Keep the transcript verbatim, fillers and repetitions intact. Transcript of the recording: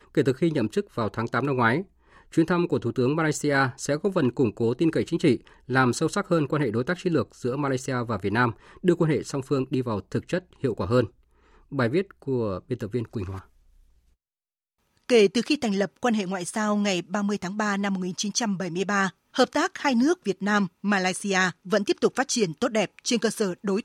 kể từ khi nhậm chức vào tháng tám năm ngoái. Chuyến thăm của Thủ tướng Malaysia sẽ góp phần củng cố tin cậy chính trị, làm sâu sắc hơn quan hệ đối tác chiến lược giữa Malaysia và Việt Nam, đưa quan hệ song phương đi vào thực chất hiệu quả hơn. Bài viết của biên tập viên Quỳnh Hoa. Kể từ khi thành lập quan hệ ngoại giao ngày ba mươi tháng ba năm một nghìn chín trăm bảy mươi ba, hợp tác hai nước Việt Nam, Malaysia vẫn tiếp tục phát triển tốt đẹp trên cơ sở đối